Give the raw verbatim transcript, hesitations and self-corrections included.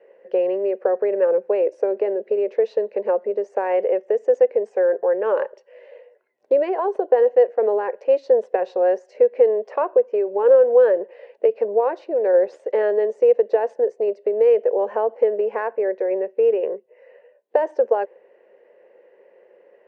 gaining the appropriate amount of weight. So again, the pediatrician can help you decide if this is a concern or not. You may also benefit from a lactation specialist who can talk with you one-on-one. They can watch you nurse and then see if adjustments need to be made that will help him be happier during the feeding. Best of luck.